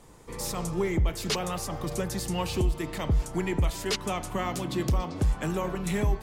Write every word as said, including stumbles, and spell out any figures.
Some way, but you balance some, cause plenty small shows they come. When they bust strip club crowd, when you bum and Lauren Hill.